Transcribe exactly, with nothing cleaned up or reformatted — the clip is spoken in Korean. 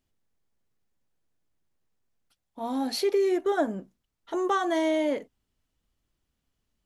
아, 시립은 한 반에